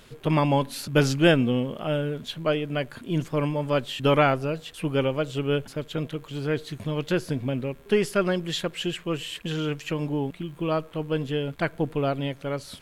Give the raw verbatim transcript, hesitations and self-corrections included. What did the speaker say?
To ma moc bez względu, ale trzeba jednak informować, doradzać, sugerować, żeby zaczęto korzystać z tych nowoczesnych metod. To jest ta najbliższa przyszłość. Myślę, że w ciągu kilku lat to będzie tak popularne jak teraz.